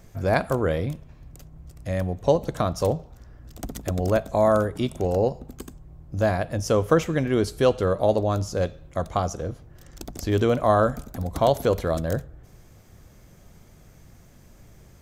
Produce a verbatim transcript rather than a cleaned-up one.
that array, and we'll pull up the console, and we'll let R equal that. And so first we're going to do is filter all the ones that are positive. So you'll do an R, and we'll call filter on there.